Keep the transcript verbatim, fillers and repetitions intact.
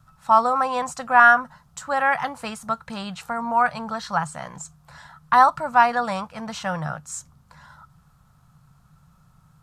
Follow my Instagram, Twitter, and Facebook page for more English lessons. I'll provide a link in the show notes.